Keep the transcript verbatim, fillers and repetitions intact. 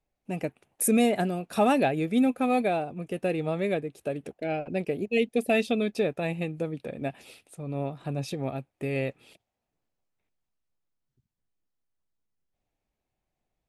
なんか爪、あの皮が、指の皮が剥けたり、豆ができたりとか、なんか意外と最初のうちは大変だみたいな、その話もあって、